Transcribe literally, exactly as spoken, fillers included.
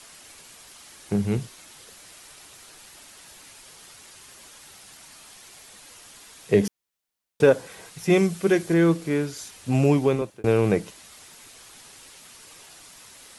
Mhm. Ex- O sea, siempre creo que es muy bueno tener un equipo.